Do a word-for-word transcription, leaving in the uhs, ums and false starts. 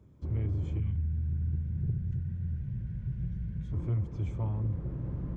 mäßig hier zu fünfzig fahren.